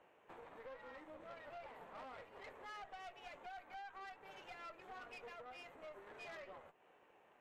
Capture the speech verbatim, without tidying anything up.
You got the needle? All right. It's not, baby. You're, you're on video. You won't get no business, period.